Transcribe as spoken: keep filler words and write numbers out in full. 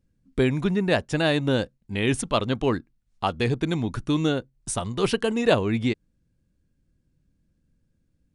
പെൺകുഞ്ഞിന്റെ അച്ഛനായെന്ന് nurse പറഞ്ഞപ്പോൾ അദ്ദേഹത്തിന്റെ മുഖത്തൂന്ന് സന്തോഷക്കണ്ണീരാ ഒഴുകിയെ.